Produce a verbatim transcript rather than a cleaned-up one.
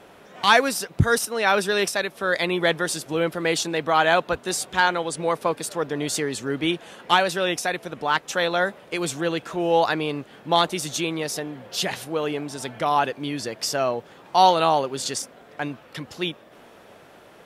I was, personally, I was really excited for any red versus blue information they brought out, but this panel was more focused toward their new series, Ruby. I was really excited for the black trailer. It was really cool. I mean, Monty's a genius, and Jeff Williams is a god at music, so all in all, it was just a complete